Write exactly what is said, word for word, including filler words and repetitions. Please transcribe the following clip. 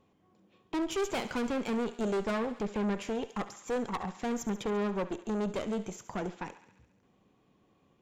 Entries that contain any illegal, defamatory, obscene or offense material will be immediately disqualified.